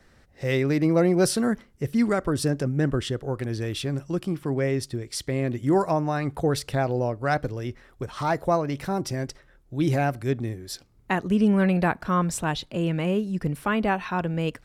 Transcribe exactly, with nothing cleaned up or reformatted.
Hey, Leading Learning listener, if you represent a membership organization looking for ways to expand your online course catalog rapidly with high-quality content, we have good news. At leading learning dot com slash A M A, you can find out how to make